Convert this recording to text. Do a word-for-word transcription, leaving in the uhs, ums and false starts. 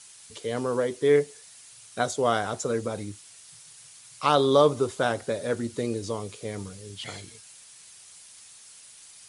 camera right there. That's why I tell everybody, I love the fact that everything is on camera in China.